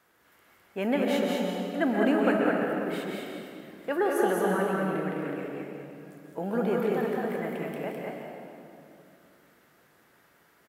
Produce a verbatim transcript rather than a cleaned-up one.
என்ன விஷயம்? இல்லை முடிவு பண்ணுறது விஷயம் எவ்வளோ சுலபமாக நீங்கள் முடிவெடுக்கிறீங்க? உங்களுடைய எதிர்காலத்துக்கு நான் கேட்கல.